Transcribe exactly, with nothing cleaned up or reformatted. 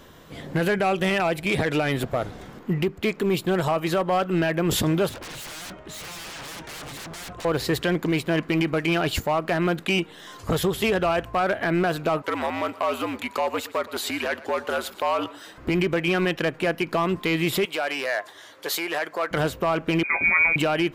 नज़र डालते हैं आज की हेडलाइंस पर। डिप्टी कमिश्नर हाफिजाबाद मैडम सुंदर और असिस्टेंट कमिश्नर पिंडी बटियां अशफाक अहमद की खसूसी हदायत पर M S doctor Mohammad Azam की कावश पर तहसील हेडक्वार्टर अस्पताल पिंडी बटियां में तरक्याती काम तेजी से जारी है। तहसील हेडक्वार्टर अस्पताल पिंडी जारी